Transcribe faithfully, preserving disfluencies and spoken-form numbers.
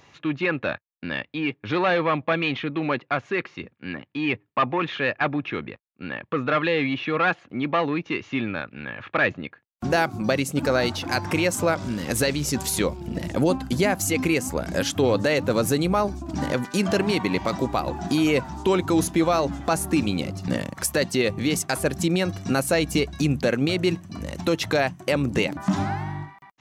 студента и желаю вам поменьше думать о сексе и побольше об учебе. Поздравляю еще раз, не балуйте сильно в праздник. Да, Борис Николаевич, от кресла зависит все. Вот я все кресла, что до этого занимал, в Интермебели покупал и только успевал посты менять. Кстати, весь ассортимент на сайте интермебель точка эм дэ.